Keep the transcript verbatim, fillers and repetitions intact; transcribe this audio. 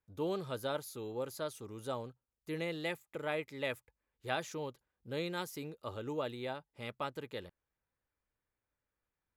दोन हजार स वर्सा सुरू जावन तिणें लेफ्ट राइट लेफ्ट ह्या शोंत नैना सिंग अहलुवालिया हें पात्र केलें.